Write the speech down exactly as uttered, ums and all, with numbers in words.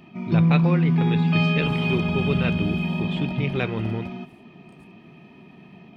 La parole est à Monsieur Sergio Coronado, pour soutenir l'amendement.